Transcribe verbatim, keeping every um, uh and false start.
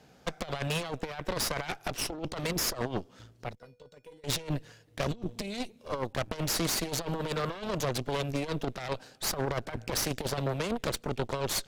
per venir al teatre serà absolutament segur. Per tant, tota aquella gent que dubti o que pensi si és el moment o no, doncs els podem dir en total seguretat que sí que és el moment, que els protocols